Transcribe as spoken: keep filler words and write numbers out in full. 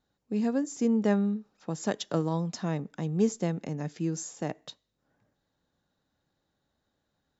We haven't seen them for such a long time. I miss them and I feel sad.